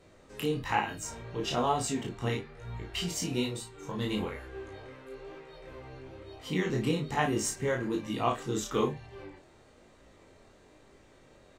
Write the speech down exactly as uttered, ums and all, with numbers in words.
gamepads, which allows you to play your P C games from anywhere. Here the gamepad is paired with the Oculus Go.